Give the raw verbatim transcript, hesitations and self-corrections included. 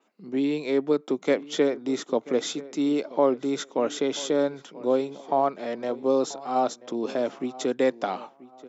Being able to capture this complexity, all this conversation going on enables us to have richer data.